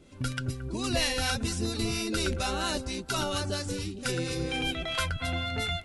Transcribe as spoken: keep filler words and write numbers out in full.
Kulea vizuri ni bahati kwa wazazi.